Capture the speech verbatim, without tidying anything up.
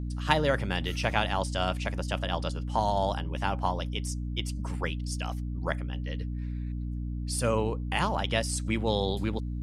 highly recommended. Check out Elle stuff. Check out the stuff that Elle does with Paul and without Paul. Like it's it's great stuff. Recommended. So Elle, I guess we will we will